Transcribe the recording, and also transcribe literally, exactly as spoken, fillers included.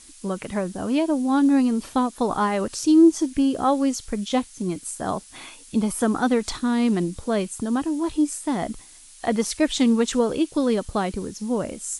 look at her, though. He had a wandering and thoughtful eye which seemed to be always projecting itself into some other time and place, no matter what he said, a description which will equally apply to his voice.